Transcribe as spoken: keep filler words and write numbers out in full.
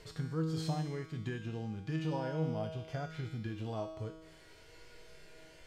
This converts the sine wave to digital, and the digital I O module captures the digital output